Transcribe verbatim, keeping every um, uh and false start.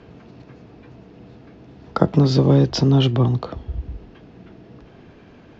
как называется наш банк?